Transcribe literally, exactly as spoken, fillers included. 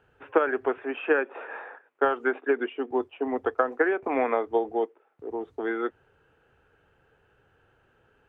Стали посвящать каждый следующий год чему-то конкретному. У нас был год русского языка.